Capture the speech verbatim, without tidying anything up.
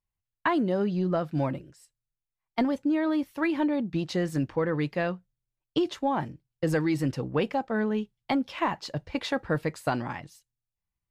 I know you love mornings. And with nearly three hundred beaches in Puerto Rico, each one is a reason to wake up early and catch a picture-perfect sunrise.